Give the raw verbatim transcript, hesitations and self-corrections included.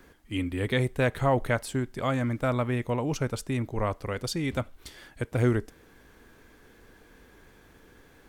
Indie-kehittäjä Cowcat syytti aiemmin tällä viikolla useita Steam-kuraattoreita siitä, että he yrittävät